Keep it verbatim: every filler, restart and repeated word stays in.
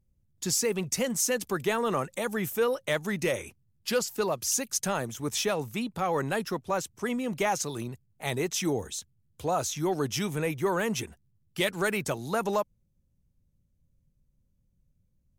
to saving ten cents per gallon on every fill every day. Just fill up six times with Shell V-Power Nitro Plus Premium Gasoline, and it's yours. Plus, you'll rejuvenate your engine. Get ready to level up.